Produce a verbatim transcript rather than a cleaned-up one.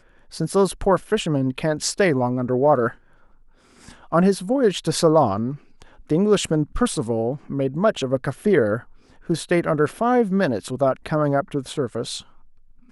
since those poor fishermen can't stay long underwater. On his voyage to Ceylon, the Englishman Percival made much of a Kaffir who stayed under five minutes without coming up to the surface.